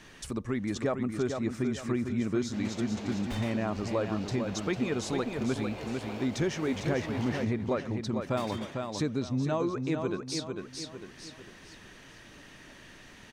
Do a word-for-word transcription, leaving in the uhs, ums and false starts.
For the previous for the government, previous first-year fees free for university students didn't pan out as Labor intended. Speaking at a select committee, the Tertiary Education Commission head bloke called Tim Fowler said there's no evidence